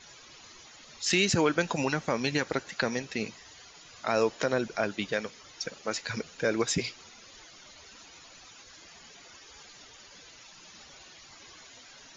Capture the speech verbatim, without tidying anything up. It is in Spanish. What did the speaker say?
Sí, se vuelven como una familia prácticamente. Y adoptan al, al villano. O sea, básicamente algo así.